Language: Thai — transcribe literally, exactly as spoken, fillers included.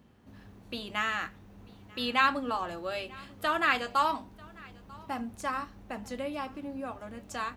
ปีหน้าปีหน้ามึงรอเลยเว้ยเจ้านายจะต้องแปมจ๊ะแปมจะได้ย้ายไปนิวยอร์กแล้วนะจ๊ะ